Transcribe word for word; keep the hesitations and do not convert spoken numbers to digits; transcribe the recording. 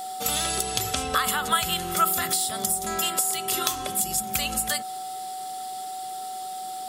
I have my imperfections, insecurities, things that